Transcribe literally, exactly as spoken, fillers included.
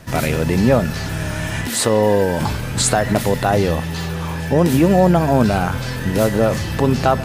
pareho din yon. So start na po tayo. Un yung unang una, punta